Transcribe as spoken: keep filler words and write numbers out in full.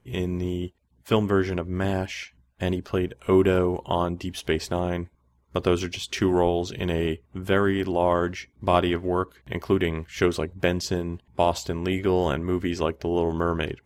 in the film version of MASH, and he played Odo on Deep Space Nine. But those are just two roles in a very large body of work, including shows like Benson, Boston Legal, and movies like The Little Mermaid.